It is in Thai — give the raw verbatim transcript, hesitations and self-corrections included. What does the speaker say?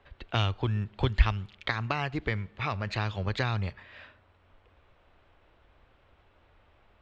เอ่อคุณคุณทำการบ้านที่เป็นพระบัญชาของพระเจ้าเนี่ย